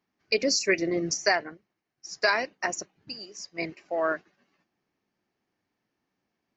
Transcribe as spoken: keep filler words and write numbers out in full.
It is written in Salon style as a piece meant for